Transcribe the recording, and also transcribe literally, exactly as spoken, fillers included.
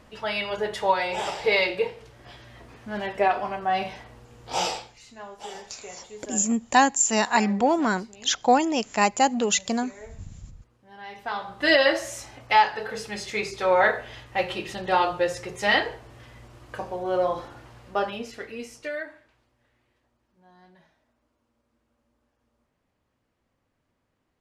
playing with a toy, a pig. And then I've got one of my Schnauzer statues. Презентация альбома «Школьные Катя Адушкина». And then I found this at the Christmas tree store. I keep some dog biscuits in. A couple little bunnies for Easter. And then